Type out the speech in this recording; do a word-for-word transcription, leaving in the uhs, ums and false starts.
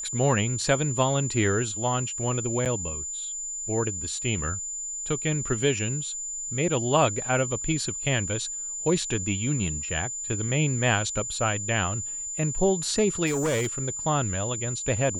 Next morning, seven volunteers launched one of the whaleboats, boarded the steamer, took in provisions, made a lug out of a piece of canvas, hoisted the Union Jack to the main mast upside down, and pulled safely away from the Clonmel against a headwind.